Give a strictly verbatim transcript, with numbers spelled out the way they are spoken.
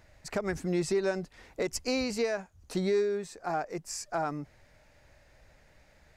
It's coming from New Zealand. It's easier to use. Uh, it's um,